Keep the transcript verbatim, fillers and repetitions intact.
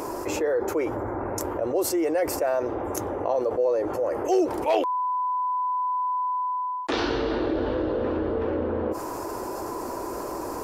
share a tweet. And we'll see you next time on The Boiling Point. Ooh, oh!